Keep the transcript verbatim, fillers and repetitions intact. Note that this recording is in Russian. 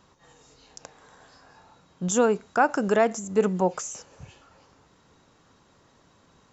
джой как играть в sberbox